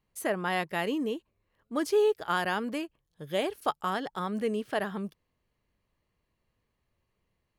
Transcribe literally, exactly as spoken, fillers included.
سرمایہ کاری نے مجھے ایک آرام دہ غیر فعال آمدنی فراہم کی۔